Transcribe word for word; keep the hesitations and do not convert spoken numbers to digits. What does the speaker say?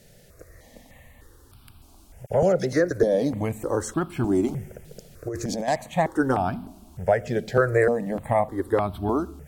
I want to begin today with our scripture reading, which is in Acts chapter nine. I invite you to turn there in your copy of God's Word.